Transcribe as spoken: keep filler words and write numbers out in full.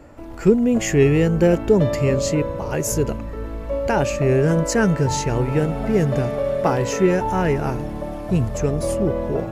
昆明学院的冬天是白色的，大雪让整个校园变得白雪皑皑，银装素裹。